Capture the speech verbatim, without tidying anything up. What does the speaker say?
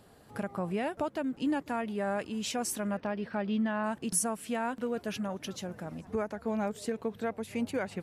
w Krakowie. Potem i Natalia, i siostra Natalii, Halina, i Zofia były też nauczycielkami. Była taką nauczycielką, która poświęciła się